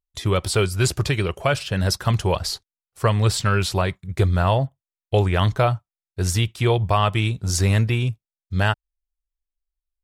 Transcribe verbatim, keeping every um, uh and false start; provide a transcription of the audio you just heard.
two episodes, this particular question has come to us from listeners like Gamel, Olyanka, Ezekiel, Bobby, Zandy, Matt.